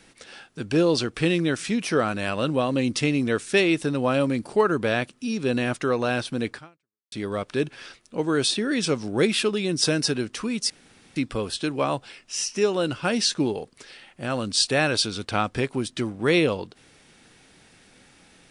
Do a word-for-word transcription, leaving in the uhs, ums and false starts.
The Bills are pinning their future on Allen while maintaining their faith in the Wyoming quarterback even after a last-minute controversy erupted over a series of racially insensitive tweets he posted while still in high school. Allen's status as a top pick was derailed